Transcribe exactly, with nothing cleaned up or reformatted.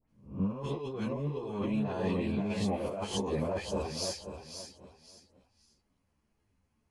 Todo el mundo domina en el mismo paso de masas.